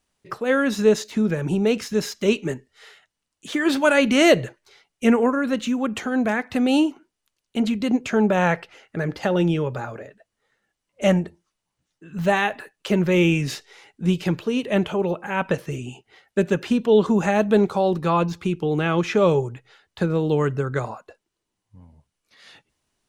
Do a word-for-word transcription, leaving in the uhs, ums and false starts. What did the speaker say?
declares this to them. He makes this statement. Here's what I did in order that you would turn back to me, and you didn't turn back, and I'm telling you about it. And that conveys the complete and total apathy that the people who had been called God's people now showed to the Lord their God.